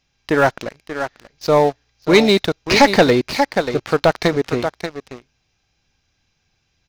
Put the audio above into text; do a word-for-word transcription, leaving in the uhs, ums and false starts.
directly. Directly. So, so we need to we calculate, need to calculate the productivity. productivity.